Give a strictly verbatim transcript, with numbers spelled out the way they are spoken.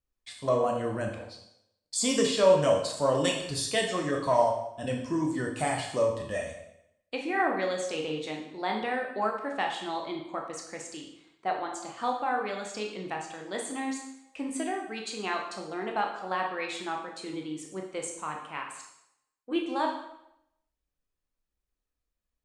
flow on your rentals. See the show notes for a link to schedule your call and improve your cash flow today. If you're a real estate agent, lender, or professional in Corpus Christi that wants to help our real estate investor listeners, consider reaching out to learn about collaboration opportunities with this podcast. We'd love